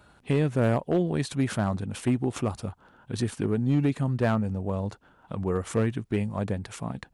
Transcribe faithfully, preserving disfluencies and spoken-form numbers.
Here they are always to be found in a feeble flutter, as if they were newly come down in the world, and were afraid of being identified.